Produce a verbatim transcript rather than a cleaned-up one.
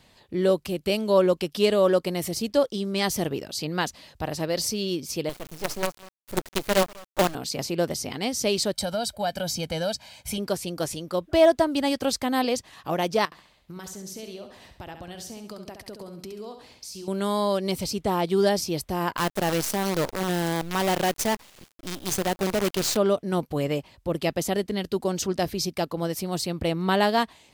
lo que tengo, lo que quiero, lo que necesito y me ha servido, sin más, para saber si, si el ejercicio ha sido fructífero o no, si así lo desean, ¿eh? seis ocho dos, cuatro siete dos, cinco cinco cinco. Pero también hay otros canales, ahora ya más en serio, para ponerse en contacto contigo si uno necesita ayuda, si está atravesando una mala racha y, y se da cuenta de que solo no puede, porque a pesar de tener tu consulta física, como decimos siempre, en Málaga,